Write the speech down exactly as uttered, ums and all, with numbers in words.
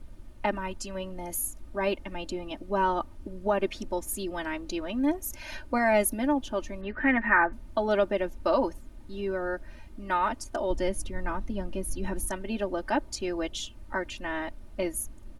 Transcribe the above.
am I doing this right? Am I doing it well? What do people see when I'm doing this? Whereas middle children, you kind of have a little bit of both. You're not the oldest, you're not the youngest, you have somebody to look up to, which Archana is